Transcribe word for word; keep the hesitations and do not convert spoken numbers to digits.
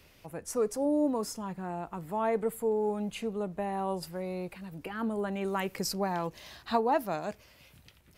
of it. So it's almost like a, a vibraphone, tubular bells, very kind of gamelan-y like as well. However,